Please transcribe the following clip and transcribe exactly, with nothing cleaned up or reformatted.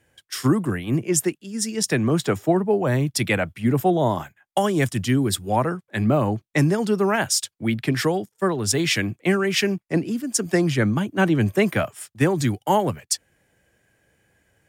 TruGreen is the easiest and most affordable way to get a beautiful lawn. All you have to do is water and mow, and they'll do the rest. Weed control, fertilization, aeration, and even some things you might not even think of. They'll do all of it.